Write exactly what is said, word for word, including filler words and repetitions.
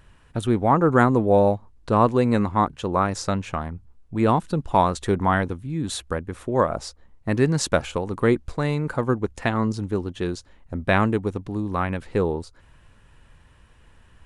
As we wandered round the wall, dawdling in the hot July sunshine, we often paused to admire the views spread before us, and in especial the great plain covered with towns and villages and bounded with a blue line of hills.